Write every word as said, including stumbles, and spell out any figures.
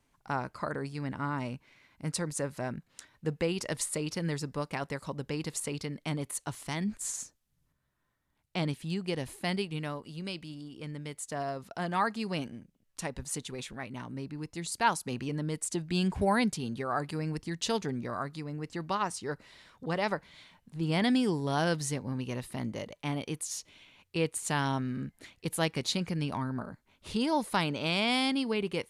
uh, Carter, you and I, in terms of um, The Bait of Satan. There's a book out there called The Bait of Satan, and it's offense. And if you get offended, you know, you may be in the midst of an arguing type of situation right now, maybe with your spouse, maybe in the midst of being quarantined, you're arguing with your children, you're arguing with your boss, you're whatever. The enemy loves it when we get offended. And it's, it's, um, it's like a chink in the armor. He'll find any way to get